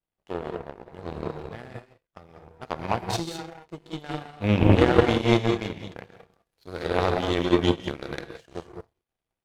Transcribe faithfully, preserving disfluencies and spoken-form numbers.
とね、あのなんか町屋的な Airbnb みたいな、それ Airbnb っていうんだね。